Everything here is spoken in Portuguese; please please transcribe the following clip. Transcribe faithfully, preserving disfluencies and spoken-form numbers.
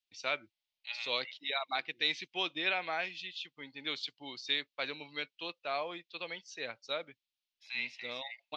sabe? Só que a máquina tem esse poder a mais de, tipo, entendeu? Tipo, você fazer um movimento total e totalmente certo, sabe? Sim, então, sim, sim.